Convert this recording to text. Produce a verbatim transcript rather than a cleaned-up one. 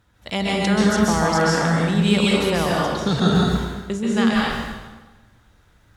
and endurance bars are immediately filled. Isn't that